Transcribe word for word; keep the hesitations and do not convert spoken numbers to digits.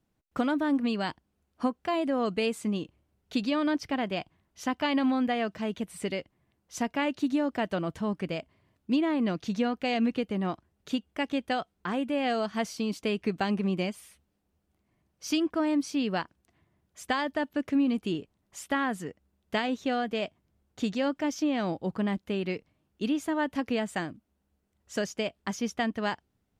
この番組は北海道をベースに企業の力で社会の問題を解決する社会起業家とのトークで、未来の起業家へ向けてのきっかけとアイデアを発信していく番組です。進行 エムシー はスタートアップコミュニティスターズ代表で起業家支援を行っている入澤拓也さん、そしてアシスタントは